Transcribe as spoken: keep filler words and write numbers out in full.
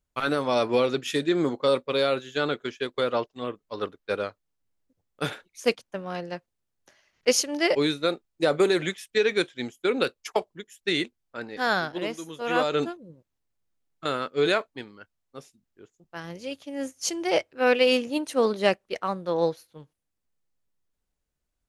Aynen valla. Bu arada bir şey diyeyim mi? Bu kadar parayı harcayacağına köşeye koyar altın alır- alırdık der ha. Yüksek ihtimalle. E şimdi O yüzden ya böyle lüks bir yere götüreyim istiyorum da çok lüks değil. Hani ha bulunduğumuz civarın restoranda mı? ha, öyle yapmayayım mı? Nasıl diyorsun? Bence ikiniz için de böyle ilginç olacak bir anda olsun.